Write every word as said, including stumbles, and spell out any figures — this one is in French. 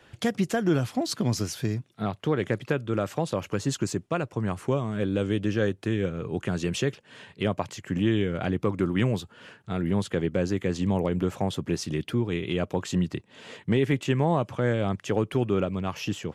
Capitale de la France, comment ça se fait ? Alors Tours est la capitale de la France. Alors je précise que c'est pas la première fois. Hein. Elle l'avait déjà été euh, au quinzième siècle, et en particulier euh, à l'époque de Louis onze. Hein, Louis onze qui avait basé quasiment le royaume de France au Plessis-les-Tours et, et à proximité. Mais effectivement, après un petit retour de la monarchie sur